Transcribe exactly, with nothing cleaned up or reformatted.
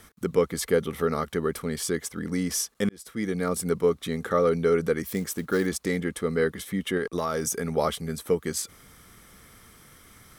The book is scheduled for an October twenty-sixth release. In his tweet announcing the book, Giancarlo noted that he thinks the greatest danger to America's future lies in Washington's focus